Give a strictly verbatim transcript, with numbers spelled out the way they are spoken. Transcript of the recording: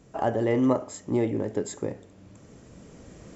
What are the landmarks near United Square?